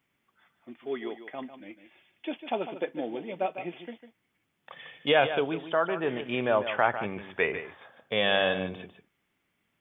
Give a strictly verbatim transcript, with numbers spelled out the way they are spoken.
and for your company. Just tell us a bit more, will you, about the history? Yeah, so we started in the email tracking space, and